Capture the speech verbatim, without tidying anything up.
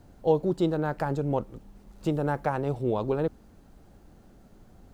โอ้กูจินตนาการจนหมดจินตนาการในหัวกูแล้ว